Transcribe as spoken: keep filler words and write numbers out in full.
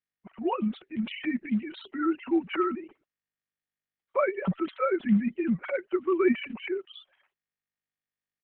ones in shaping his spiritual journey by emphasizing the impact of relationships.